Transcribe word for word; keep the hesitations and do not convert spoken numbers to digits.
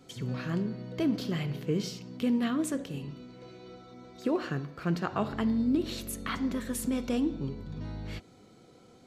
Johann, dem kleinen Fisch, genauso ging. Johann konnte auch an nichts anderes mehr denken.